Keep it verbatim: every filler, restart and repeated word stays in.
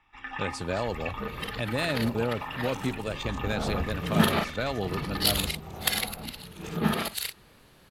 that's available. And then there are more people that can potentially identify what's available, but not